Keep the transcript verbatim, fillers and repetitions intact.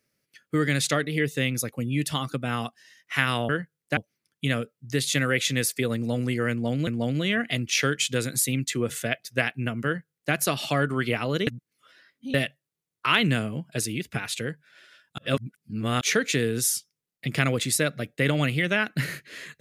who are going to start to hear things like when you talk about how that, you know, this generation is feeling lonelier and lonelier and lonelier, and church doesn't seem to affect that number. That's a hard reality that I know as a youth pastor. Uh, my churches, and kind of what you said, like they don't want to hear that.